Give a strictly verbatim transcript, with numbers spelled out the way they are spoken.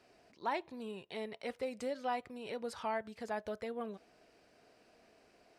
like me. And if they did like me, it was hard because I thought they were